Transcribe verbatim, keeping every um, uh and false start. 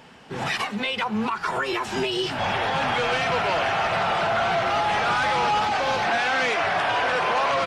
You have made a mockery of me. Unbelievable.